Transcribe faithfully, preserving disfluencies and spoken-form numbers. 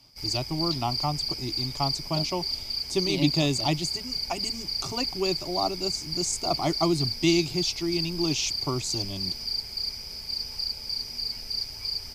is that the word? Non-consequential, inconsequential to me, because I just didn't, I didn't click with a lot of this, this stuff. I, I was a big history and English person, and